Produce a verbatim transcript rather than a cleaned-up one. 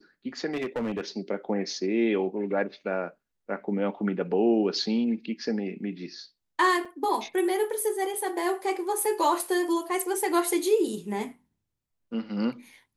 O que, que você me recomenda, assim, para conhecer, ou lugares para para comer uma comida boa, assim? O que, que você me, me diz? Ah, bom, primeiro eu precisaria saber o que é que você gosta, locais que você gosta de ir, né? Uhum.